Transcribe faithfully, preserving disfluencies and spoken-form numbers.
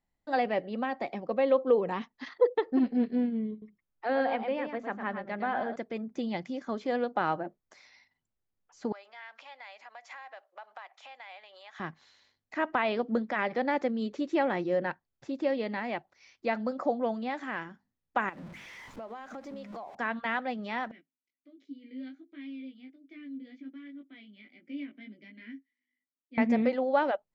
อะไรแบบนี้มาก แต่แอมก็ไม่ลบหลู่นะ อืม เออ ๆ ๆ เออ แอมก็อยากไปสัมผัสเหมือนกันว่า เออ จะเป็นจริงอย่างที่เขาเชื่อหรือเปล่า แบบ สวยงามแค่ไหน ธรรมชาติแบบบำบัดแค่ไหน อะไรอย่างเงี้ยค่ะ ถ้าไปก็บึงกาฬก็น่าจะมีที่เที่ยวหลายเยอะนะ ที่เที่ยวเยอะนะ แบบอย่างบึงโขงหลงเนี้ยค่ะ ป่าน แบบว่าเขาจะมีเกาะกลางน้ำ อะไรอย่างเงี้ย แบบต้องขี่เรือเข้าไป อะไรอย่างเงี้ย ต้องจ้างเรือชาวบ้านเข้าไป อย่างเงี้ย แอมก็อยากไปเหมือนกันนะ อยอืากจอฮะึ ไปรู้ว่าแบบ